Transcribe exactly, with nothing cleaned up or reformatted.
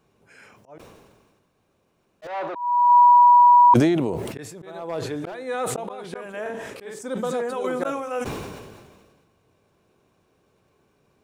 değil bu. Kesin Fenerbahçeli. Ben ya sabah akşam kestirip ben atıyorum.